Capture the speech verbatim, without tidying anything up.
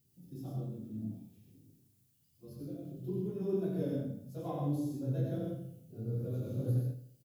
تسعة وثلاثين واحد. خلاص كده الطول كل دوت كام؟ سبعة ونص، يبقى ده كام؟ ثلاثة